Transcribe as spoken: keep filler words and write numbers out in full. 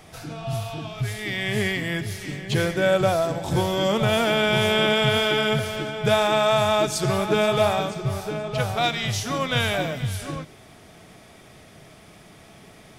که دلم خونه دست رو دلم که پریشونه